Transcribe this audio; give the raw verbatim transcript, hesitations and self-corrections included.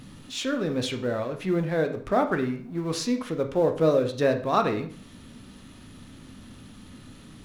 Surely, Mister Barrel, if you inherit the property, you will seek for the poor fellow's dead body.